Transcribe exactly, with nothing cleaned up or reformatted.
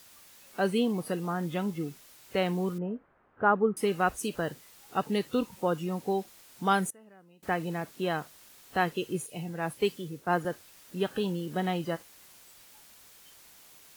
عظیم مسلمان جنگجو تیمور نے کابل سے واپسی پر اپنے ترک فوجیوں کو مانسہرہ میں تعینات کیا تاکہ اس اہم راستے کی حفاظت یقینی بنائی جا